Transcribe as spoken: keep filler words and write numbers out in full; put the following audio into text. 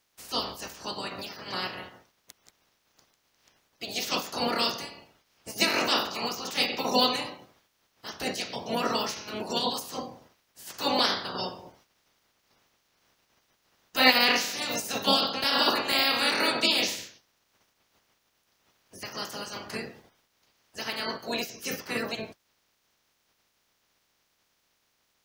сонце в холодні хмари. Підійшов Скомороти, зірвав йому з очей погони, а тоді обмороженим голосом скомандував: «Перший взвод на вогневий рубіж!» Заклацали замки, заганяли кулі в цівки гвинтів.